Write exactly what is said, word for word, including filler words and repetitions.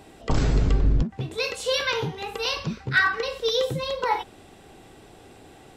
पिछले छह महीने से आपने फीस नहीं भरी।